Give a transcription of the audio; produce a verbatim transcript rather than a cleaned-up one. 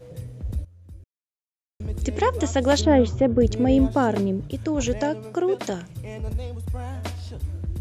Ты правда соглашаешься быть моим парнем? И тоже так круто.